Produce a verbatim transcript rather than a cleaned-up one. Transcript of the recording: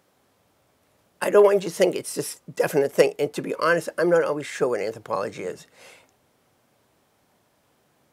I don't want you to think it's this definite thing. And to be honest, I'm not always sure what anthropology is.